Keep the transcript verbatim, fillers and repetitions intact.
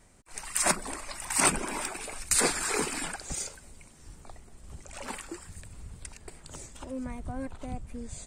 Oh my god, that fish.